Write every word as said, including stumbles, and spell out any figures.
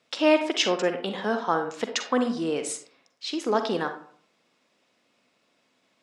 cared for children in her home for twenty years. She's lucky enough.